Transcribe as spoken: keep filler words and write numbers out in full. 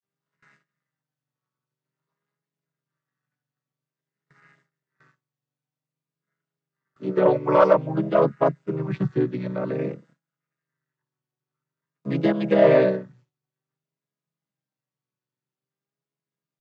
இதை உங்களால முடிஞ்சால் பத்து நிமிஷம் செய்தீங்கன்னாலே மிக மிக